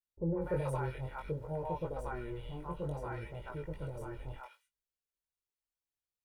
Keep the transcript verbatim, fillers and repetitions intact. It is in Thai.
คุณแม่ก็สบายดีครับคุณพ่อก็สบายดีน้องก็สบายดีครับพี่ก็สบายดีครับ